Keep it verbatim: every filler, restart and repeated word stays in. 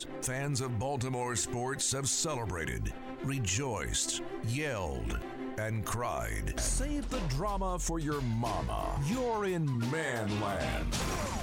Fans of Baltimore sports have celebrated, rejoiced, yelled, and cried. Save the drama for your mama. You're in Manland.